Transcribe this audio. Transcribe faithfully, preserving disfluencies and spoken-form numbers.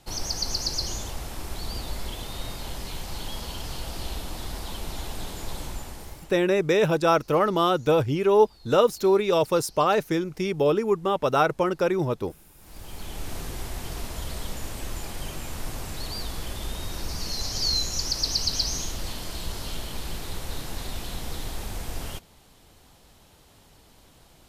તેણે બે હજાર ત્રણમાં the hero love story of a spy ફિલ્મથી બોલિવૂડમાં પદાર્પણ કર્યું હતું.